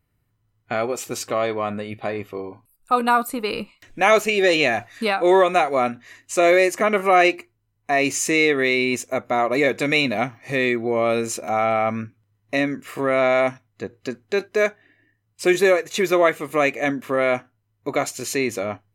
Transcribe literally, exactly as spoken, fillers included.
Uh, what's the Sky one that you pay for? Oh, Now T V. Now T V, yeah. Yeah. Or on that one. So it's kind of like a series about, like, you know, Domina, who was um, Emperor... Da, da, da, da. So she was, like, she was the wife of, like, Emperor Augustus Caesar.